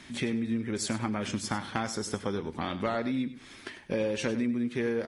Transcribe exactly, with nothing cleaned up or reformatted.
که میدونیم که بسیار هم براشون سخت هست استفاده بکنن. ولی شاید این بودیم که